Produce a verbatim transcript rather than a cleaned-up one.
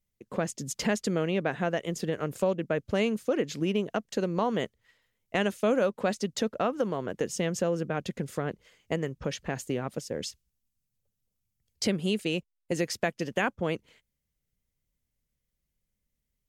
requested testimony about how that incident unfolded by playing footage leading up to the moment and a photo Quested took of the moment that Samsel is about to confront and then push past the officers. Tim Heaphy is expected at that point